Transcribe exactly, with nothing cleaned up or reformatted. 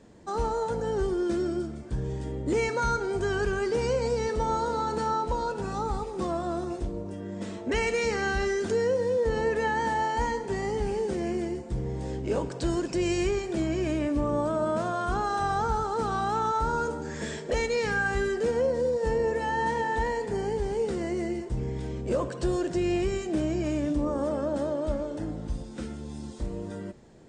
Limandır liman, aman aman, beni öldüren de yoktur din iman. Beni öldüren de yoktur din iman.